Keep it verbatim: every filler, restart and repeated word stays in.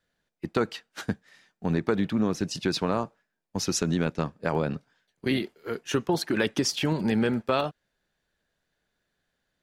Et toc, on n'est pas du tout dans cette situation-là en ce samedi matin. Erwan. Oui, euh, je pense que la question n'est même pas